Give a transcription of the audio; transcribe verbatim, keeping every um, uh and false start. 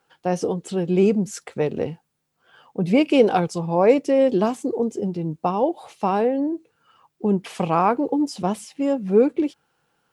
Da ist unsere Lebensquelle. Und wir gehen also heute, lassen uns in den Bauch fallen und fragen uns, was wir wirklich